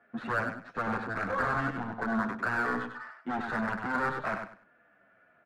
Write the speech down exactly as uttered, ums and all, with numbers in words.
todos los laboratorios incomunicados y sometidos a